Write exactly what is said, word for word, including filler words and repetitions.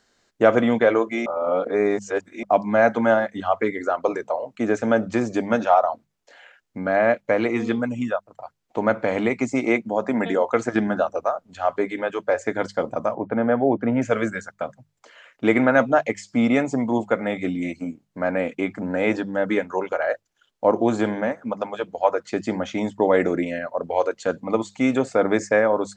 या फिर यूं कह लो कि अ, ए- अब मैं तुम्हें यहाँ पे एक एग्जांपल देता हूँ कि जैसे मैं जिस जिम में जा रहा हूँ, मैं पहले इस जिम हम्म। में नहीं जाता था। तो मैं पहले किसी एक बहुत ही हम्म। मीडियोकर से जिम में जाता था, जहाँ पे कि मैं जो पैसे खर्च करता था उतने में वो उतनी ही सर्विस दे सकता था। लेकिन मैंने अपना एक्सपीरियंस इंप्रूव करने के लिए ही मैंने एक नए जिम में भी एनरोल करा है। और उस जिम में मतलब मुझे बहुत अच्छी अच्छी मशीन्स प्रोवाइड हो रही हैं, और बहुत अच्छा मतलब उसकी जो सर्विस है और